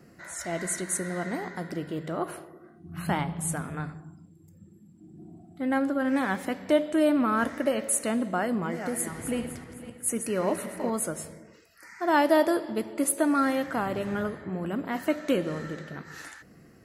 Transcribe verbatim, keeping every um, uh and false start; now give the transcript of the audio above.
Statistics എന്ന് പറഞ്ഞാൽ aggregate of facts ആണ്. രണ്ടാമത് പറയുന്നത് affected to A marked extend by multiplicity of causes. അതായത് അത് വ്യത്യസ്തമായ കാര്യങ്ങൾ മൂലം എഫക്റ്റ് ചെയ്തുകൊണ്ടിരിക്കണം.